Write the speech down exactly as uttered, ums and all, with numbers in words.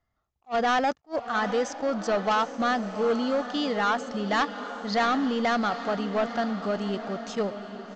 अदालतको आदेशको जवाफमा गोलियों की रासलीला रामलीलामा परिवर्तन गरिएको थियो।